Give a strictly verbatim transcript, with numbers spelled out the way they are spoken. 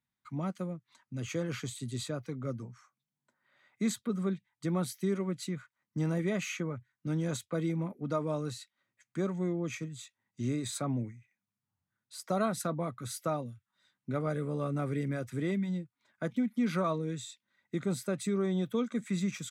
Ахматова в начале шестидесятых годов. Исподволь демонстрировать их ненавязчиво, но неоспоримо удавалось в первую очередь ей самой. «Стара собака стала», — говаривала она время от времени, отнюдь не жалуясь и констатируя не только физическую